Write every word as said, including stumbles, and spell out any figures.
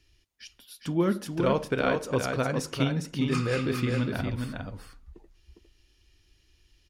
Stewart, Stewart trat bereits als kleines Kind in den Werbefilmen auf.